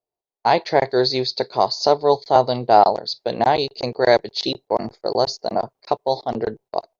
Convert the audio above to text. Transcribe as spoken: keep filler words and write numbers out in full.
Eye trackers used to cost several thousand dollars, but now you can grab a cheap one for less than a couple hundred bucks.